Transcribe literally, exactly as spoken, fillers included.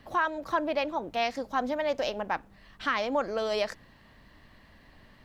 ความคอนฟิเดนซ์ของแกคือความเชื่อมั่นในตัวเองมันแบบหายไปหมดเลยอะ